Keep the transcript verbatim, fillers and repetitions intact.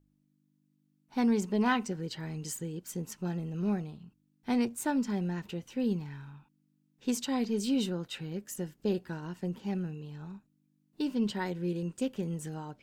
Henry's been actively trying to sleep since one in the morning, and it's sometime after three now. He's tried his usual tricks of bake-off and chamomile, even tried reading Dickens of all